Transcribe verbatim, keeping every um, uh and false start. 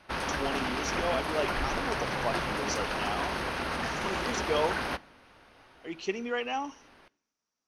twenty years ago, I'd be like, I don't know what the fuck he looks like now. twenty years ago? Are you kidding me right now?